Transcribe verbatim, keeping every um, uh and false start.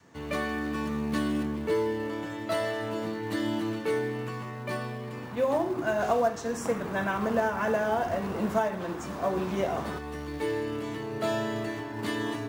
اليوم أول جلسة بدنا نعملها على الانفايرمنت أو البيئة.